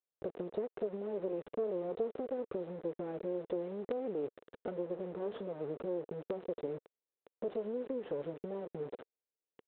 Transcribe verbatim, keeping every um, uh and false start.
The subjective nerve is fully adjusted our present society is doing daily, under the compulsion of a supposed necessity, which is nothing short of madness.